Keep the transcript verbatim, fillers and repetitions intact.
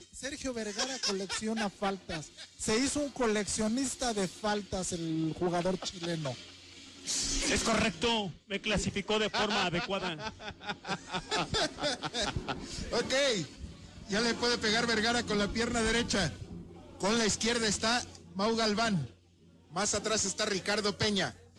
Sergio Vergara colecciona faltas. Se hizo un coleccionista de faltas el jugador chileno. Es correcto, me clasificó de forma adecuada. Ok, ya le puede pegar Vergara con la pierna derecha. Con la izquierda está Mau Galván. Más atrás está Ricardo Peña.